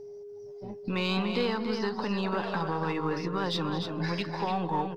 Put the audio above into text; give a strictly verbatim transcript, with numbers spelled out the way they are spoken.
Mende yavuze ko niba aba bayobozi baje muri Congo